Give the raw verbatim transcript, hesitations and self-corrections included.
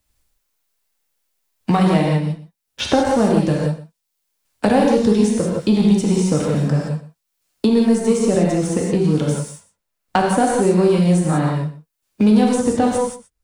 Майами, штат Флорида. Рай для туристов и любителей серфинга. Именно здесь я родился и вырос. Отца своего я не знаю. Меня воспитал